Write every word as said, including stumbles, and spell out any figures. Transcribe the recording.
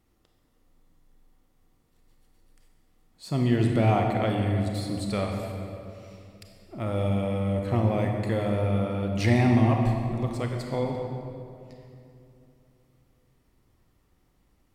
Some years back, I used some stuff, uh, kind of like uh, Jam Up, it looks like it's called.